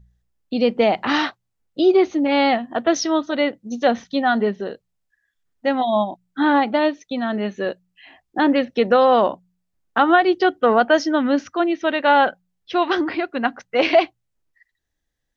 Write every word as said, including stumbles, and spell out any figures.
入れて、あ、いいですね。私もそれ実は好きなんです。でも、はい、大好きなんです。なんですけど、あまりちょっと私の息子にそれが評判が良くなくて